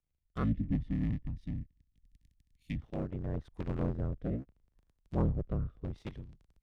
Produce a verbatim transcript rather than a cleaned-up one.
আনকি দেখিয়ে আছে। শেষৰ দিনা স্কুললৈ যাওঁতে মই হতাশ হৈছিলোঁ।